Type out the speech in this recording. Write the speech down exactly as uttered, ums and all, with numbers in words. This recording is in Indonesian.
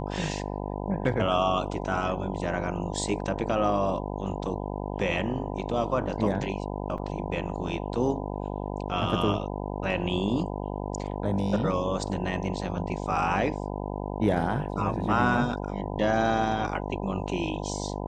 Kalau kita membicarakan musik, tapi kalau untuk band itu aku ada top Iya. tiga. Top tiga bandku itu Apa tuh? uh, Lenny, Lenny. terus The nineteen seventy-five, Iya, sama setuju juga. sama ada Arctic Monkeys.